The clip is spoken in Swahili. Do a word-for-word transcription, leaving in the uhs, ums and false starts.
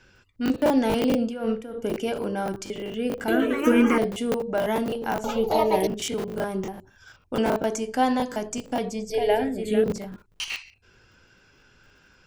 Mto Naili ndio mto pekee unaotiririka kwenda juu barani Afrika na nchi Uganda. Unapatikana katika jiji la Jinja.